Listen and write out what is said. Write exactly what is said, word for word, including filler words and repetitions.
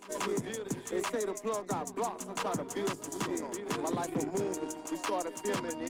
They say the plug got blocked, I'm trying to build some shit. My life a movie, we started filming,